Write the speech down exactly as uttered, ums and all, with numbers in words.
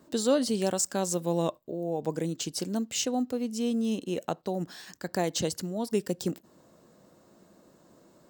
В эпизоде я рассказывала об ограничительном пищевом поведении и о том, какая часть мозга и каким